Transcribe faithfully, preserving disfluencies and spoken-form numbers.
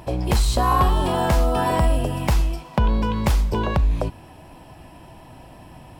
You shy away.